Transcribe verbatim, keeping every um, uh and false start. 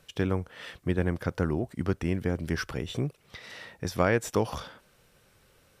mit einem Katalog, über den werden wir sprechen. Es war jetzt doch